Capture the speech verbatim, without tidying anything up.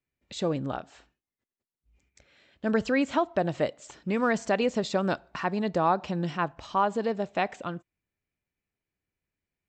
showing love. Number three is health benefits. Numerous studies have shown that having a dog can have positive effects on